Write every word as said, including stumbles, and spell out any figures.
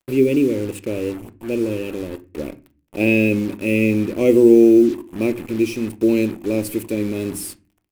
view anywhere in Australia, let alone Adelaide. Right. Um, and overall, market conditions buoyant last fifteen months.